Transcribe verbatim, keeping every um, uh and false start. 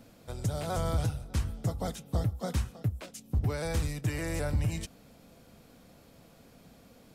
Where you day, I need you.